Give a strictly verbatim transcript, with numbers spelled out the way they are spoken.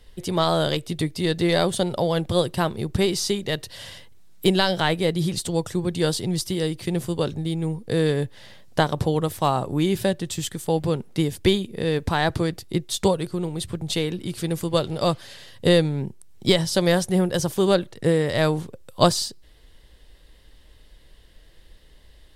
rigtig meget og rigtig dygtige, og det er jo sådan over en bred kamp europæisk set, at en lang række af de helt store klubber, de også investerer i kvindefodbolden lige nu. Øh, der er rapporter fra UEFA, det tyske forbund, D F B, øh, peger på et, et stort økonomisk potentiale i kvindefodbolden, og øh, ja, som jeg også nævnte, altså fodbold øh, er jo også